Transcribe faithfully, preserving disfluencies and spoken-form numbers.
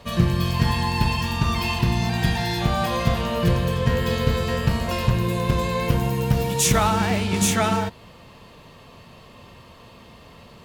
You try, you try.